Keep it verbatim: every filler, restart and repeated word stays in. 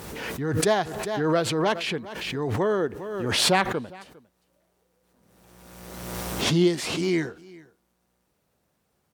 Your death, your resurrection, your word, your sacrament. He is here.